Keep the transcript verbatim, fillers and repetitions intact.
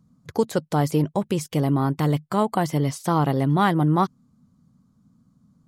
kutsuttaisiin opiskelemaan tälle kaukaiselle saarelle maailman ma-